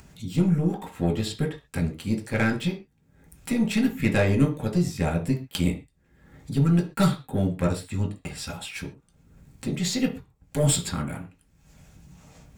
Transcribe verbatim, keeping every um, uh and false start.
یم لوک فوجس پہ تنقید کران تم فدائینو کھت زیادہ کی یمن کھانا قوم پرستی ہند احساس تم صرف پونسہ ژھانڈان.